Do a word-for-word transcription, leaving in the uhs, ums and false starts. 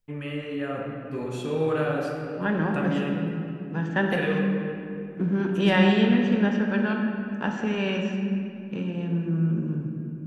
y media, dos horas. Ah, no, pues También bastante. creo, Ujú. Y ahí en el gimnasio, perdón, haces em,